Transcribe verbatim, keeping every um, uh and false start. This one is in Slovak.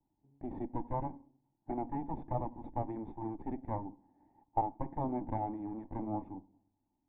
Ty si Peter, a na tejto skale postavím svoju cirkev, a pekelné brány ju nepremôžu.